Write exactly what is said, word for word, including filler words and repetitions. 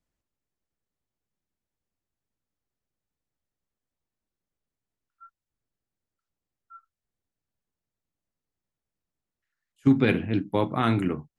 Súper, el pop anglo.